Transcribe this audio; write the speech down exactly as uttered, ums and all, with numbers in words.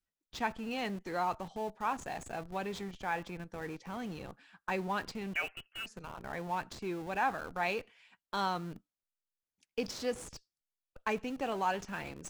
checking in throughout the whole process of what is your strategy and authority telling you? I want to invite this person on, or I want to whatever, right? Um, it's just, I think that a lot of times